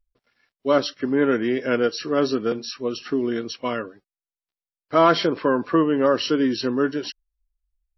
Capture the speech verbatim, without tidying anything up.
West community and its residents was truly inspiring. Passion for improving our city's emergency